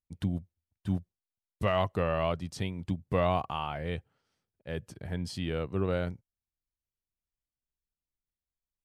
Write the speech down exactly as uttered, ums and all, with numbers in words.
du, du bør gøre, de ting, du bør eje, at han siger, ved du hvad,